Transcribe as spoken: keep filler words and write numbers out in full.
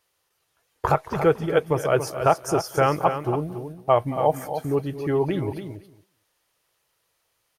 Praktiker, die etwas als praxisfern abtun, haben oft nur die Theorie nicht.